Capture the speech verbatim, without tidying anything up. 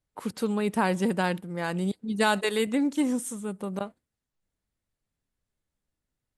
Kurtulmayı tercih ederdim yani. Niye mücadele edeyim ki ıssız adada?